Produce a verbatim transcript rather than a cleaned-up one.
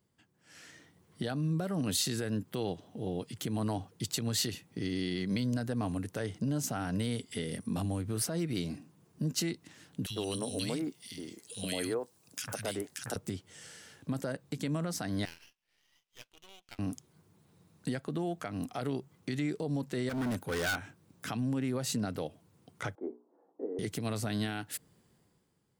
やんばるの自然と生き物一虫、えー、みんなで守りたい皆さんに、えー、守りぶさいびんんち道の思い思いを語り語ってまた池村さんや躍動感ある百合表山猫や冠和紙など書き池村さんや